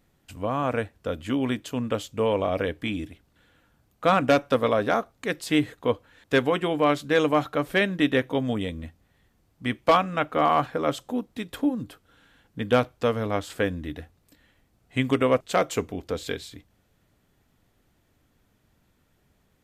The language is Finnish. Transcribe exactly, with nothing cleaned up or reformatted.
Svare ta julitsundas dolare piiri. Kaan dattavela jakket sihko, te vojuvas delvahka fendide komujenge. Vi pannakaa ahelas kuttit hunt, ni dattavelas fendide. Hinkudovat satsopuhta sessi.